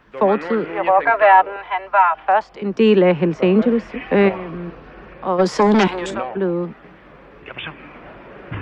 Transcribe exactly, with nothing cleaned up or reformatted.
fortid i rockerverdenen. Han var først en del af Hells Angels, øh, og siden er han jo så blevet